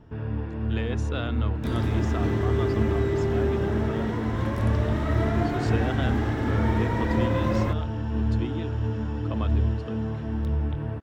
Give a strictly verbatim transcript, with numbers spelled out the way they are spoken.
leser noen av de salmene som David skrev i denne, så ser en mye fortvilelse og tvil komme til uttrykk.